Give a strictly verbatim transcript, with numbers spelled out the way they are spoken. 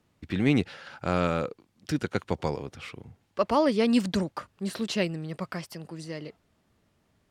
и пельмени. А ты-то как попала в это шоу? Попала я не вдруг, не случайно меня по кастингу взяли.